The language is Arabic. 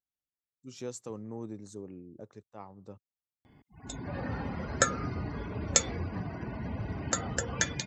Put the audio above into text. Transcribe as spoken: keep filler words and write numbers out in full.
السوشي يا اسطى والنودلز والاكل بتاعهم ده.